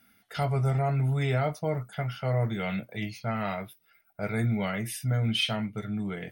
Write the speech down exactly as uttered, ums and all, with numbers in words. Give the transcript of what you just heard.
Cafodd y rhan fwyaf o'r carcharorion eu lladd, er enghraifft, mewn siambr nwy.